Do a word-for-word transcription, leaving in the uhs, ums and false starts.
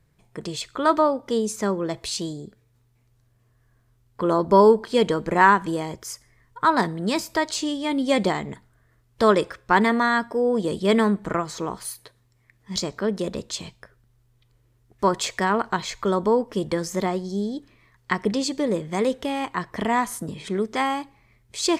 když klobouky jsou lepší. Klobouk je dobrá věc, ale mně stačí jen jeden. Tolik panamáků je jenom pro zlost, řekl dědeček. Počkal, až klobouky dozrají, a když byly veliké a krásně žluté, všechny